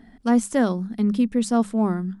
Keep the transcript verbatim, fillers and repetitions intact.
Lie still and keep yourself warm.